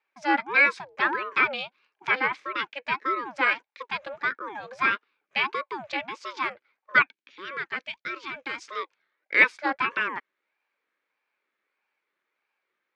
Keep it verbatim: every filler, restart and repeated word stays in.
जर नासुद्धा म्हणताने त्याला फुडाकित्या करूंक जाय की ते तुमकां उलोवंक जाय तें तर तुमचें डिसिजन बट हे म्हाका तें अर्जंट आसलें आसलो त्या टायमार